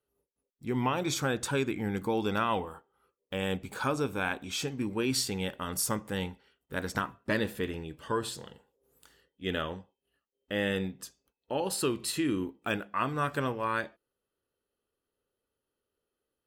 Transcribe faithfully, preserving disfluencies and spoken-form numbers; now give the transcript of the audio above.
Your mind is trying to tell you that you're in a golden hour. And because of that, you shouldn't be wasting it on something that is not benefiting you personally, you know? And also too, and I'm not going to lie,